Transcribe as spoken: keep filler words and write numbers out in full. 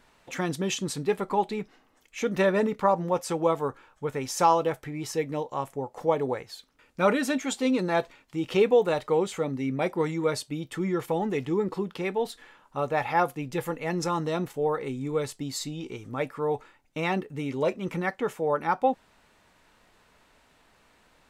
Transmission, some difficulty. Shouldn't have any problem whatsoever with a solid F P V signal uh, for quite a ways. Now, it is interesting in that the cable that goes from the micro U S B to your phone, they do include cables uh, that have the different ends on them for a U S B C, a micro, and the lightning connector for an Apple.